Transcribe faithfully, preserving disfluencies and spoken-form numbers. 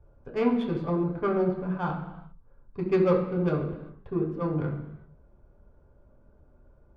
but anxious on the colonel's behalf to give up the note to its owner.